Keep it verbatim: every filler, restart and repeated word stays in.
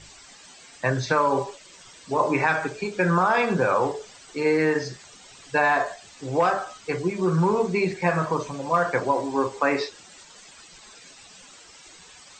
And so what we have to keep in mind, though, is that what if we remove these chemicals from the market, what will replace